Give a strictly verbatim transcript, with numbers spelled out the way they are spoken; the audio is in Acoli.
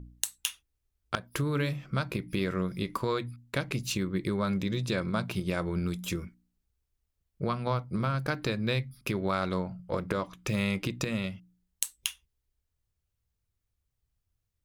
Ature ma kipito i koc ka kicibo i wang dirija ma kiyabo nucu. Wang ot ma katene kiwalo odok tenge ki tenge.